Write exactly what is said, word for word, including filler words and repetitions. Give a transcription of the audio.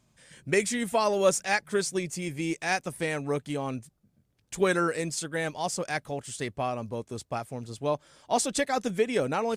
Make sure you follow us at Chris Lee T V, at The Fan Rookie on Twitter, Instagram, also at Culture State Pod on both those platforms as well. Also, check out the video, not only